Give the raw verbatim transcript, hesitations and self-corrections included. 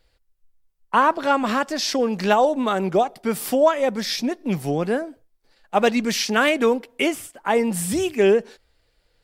Abraham hatte schon Glauben an Gott, bevor er beschnitten wurde, aber die Beschneidung ist ein Siegel